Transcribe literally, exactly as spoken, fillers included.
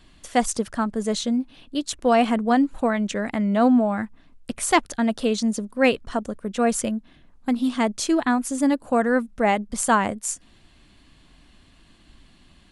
Festive composition, each boy had one porringer and no more, except on occasions of great public rejoicing, when he had two ounces and a quarter of bread besides.